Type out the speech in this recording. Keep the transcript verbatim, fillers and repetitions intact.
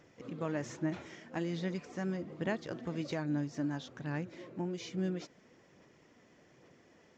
i bolesne, ale jeżeli chcemy brać odpowiedzialność za nasz kraj, my musimy myśleć